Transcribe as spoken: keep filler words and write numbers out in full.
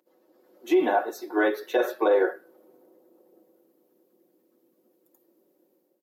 Gina is a great chess player.